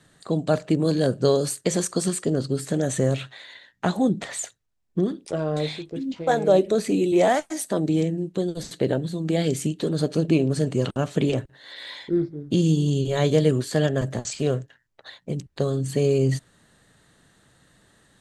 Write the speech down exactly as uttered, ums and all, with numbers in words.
Compartimos las dos esas cosas que nos gustan hacer a juntas. ¿M? Ay, súper Y cuando hay chévere. posibilidades, también pues nos pegamos un viajecito. Nosotros vivimos en Tierra Fría Ujú. y a ella le gusta la natación. Entonces,